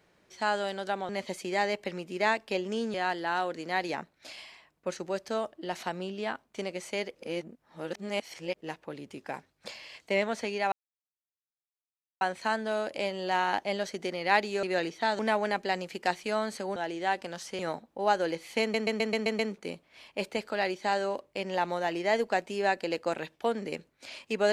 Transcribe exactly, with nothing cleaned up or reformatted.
en otras necesidades permitirá que el niño haga la ordinaria. Por supuesto, la familia tiene que ser en las políticas. Debemos seguir avanzando en, la, en los itinerarios individualizados, una buena planificación según la modalidad que no sea o adolescente esté escolarizado en la modalidad educativa que le corresponde y poder